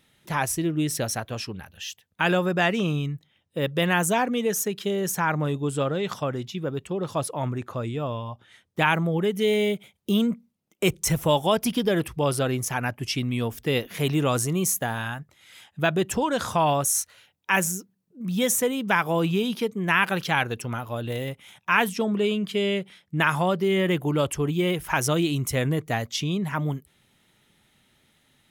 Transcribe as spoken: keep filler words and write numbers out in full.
تأثیری روی سیاستاشون نداشت. علاوه بر این به نظر میرسه که سرمایه‌گذارای خارجی و به طور خاص آمریکایی‌ها در مورد این اتفاقاتی که داره تو بازار این صنعت تو چین میفته خیلی راضی نیستن و به طور خاص از یه سری وقایعی که نقل کرده تو مقاله، از جمله این که نهاد رگولاتوری فضای اینترنت در چین، همون